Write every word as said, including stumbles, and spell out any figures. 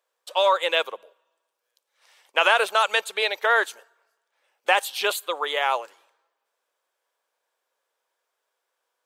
are inevitable. Now, that is not meant to be an encouragement. That's just the reality.